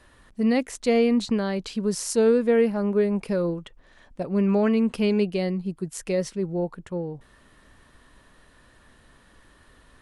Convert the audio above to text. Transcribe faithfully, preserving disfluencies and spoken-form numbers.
The next day and night he was so very hungry and cold that when morning came again he could scarcely walk at all.